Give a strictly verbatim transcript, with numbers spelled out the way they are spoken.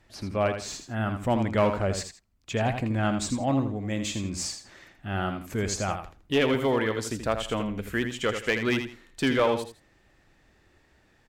some votes um, from the Gold Coast, Jack, and um, some honourable mentions um, first up. Yeah, we've already obviously touched on the fridge, Josh Begley, two goals,